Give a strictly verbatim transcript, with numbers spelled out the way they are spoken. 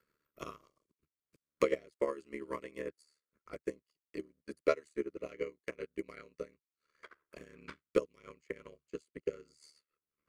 Um, but yeah, as far as me running it, I think it, it's better suited that I go kind of do my own thing and build my own channel, just because